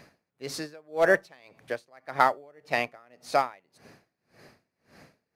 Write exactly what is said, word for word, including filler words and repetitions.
This is a water tank, just like a hot water tank on its side. It's